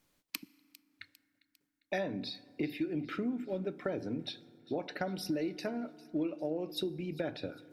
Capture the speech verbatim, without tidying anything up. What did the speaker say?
And if you improve on the present, what comes later will also be better.